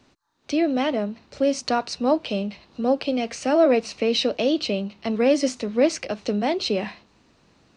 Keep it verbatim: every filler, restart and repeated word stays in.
Dear madam, please stop smoking. Smoking accelerates facial aging and raises the risk of dementia.